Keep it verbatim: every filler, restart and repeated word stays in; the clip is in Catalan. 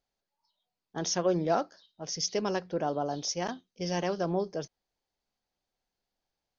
En segon lloc, el sistema electoral valencià és hereu de moltes